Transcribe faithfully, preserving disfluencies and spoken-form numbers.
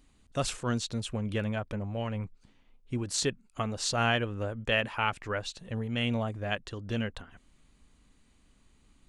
Thus, for instance, when getting up in the morning, he would sit on the side of the bed half-dressed and remain like that till dinner time.